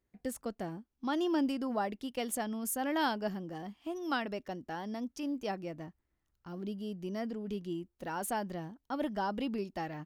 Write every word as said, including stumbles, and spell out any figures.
ಲಟ್ಟಸ್ಕೊತ ಮನಿಮಂದಿದು ವಾಡ್ಕಿ ಕೆಲ್ಸಾನೂ ಸರಳ ಆಗಹಂಗ ಹೆಂಗ್ ಮಾಡ್ಬೇಕಂತ ನಂಗ್ ಚಿಂತ್ಯಾಗ್ಯಾದ. ಅವ್ರಿಗಿ ದಿನದ್ ರೂಢಿಗಿ ತ್ರಾಸಾದ್ರ ಅವ್ರ್ ಗಾಬ್ರಿ ಬೀಳ್ತಾರ.